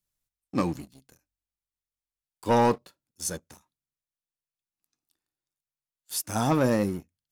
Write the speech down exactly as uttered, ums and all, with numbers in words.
No uvidíte. Kód Zeta. Vstávej,